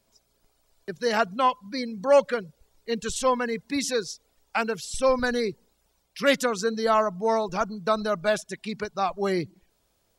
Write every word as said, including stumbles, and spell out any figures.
if they had not been broken into so many pieces, and if so many traitors in the Arab world hadn't done their best to keep it that way,